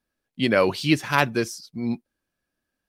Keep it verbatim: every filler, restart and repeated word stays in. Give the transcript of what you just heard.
You know, he's had this